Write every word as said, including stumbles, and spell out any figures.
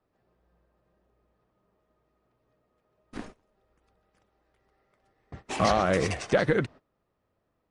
I, Deckard.